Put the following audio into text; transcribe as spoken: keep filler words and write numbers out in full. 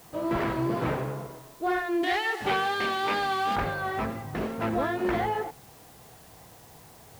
Wonderful, wonderful.